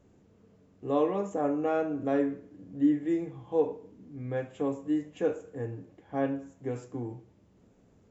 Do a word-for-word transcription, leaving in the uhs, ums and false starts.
Lorong Sarina Living Hope Methodist Church and Haig Girls' School